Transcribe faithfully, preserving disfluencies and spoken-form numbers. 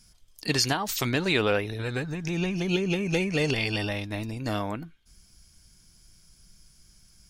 It is now familiarly known